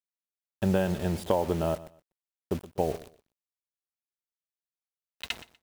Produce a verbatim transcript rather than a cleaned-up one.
and then install the nut with the bolt.